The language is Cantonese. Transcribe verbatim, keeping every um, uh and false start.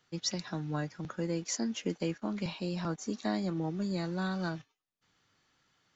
獵食行為同佢哋身處地方嘅氣候之間有冇乜嘢拏褦